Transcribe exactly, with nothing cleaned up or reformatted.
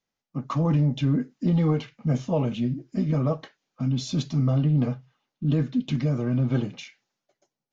According to Inuit mythology, Igaluk and his sister Malina lived together in a village.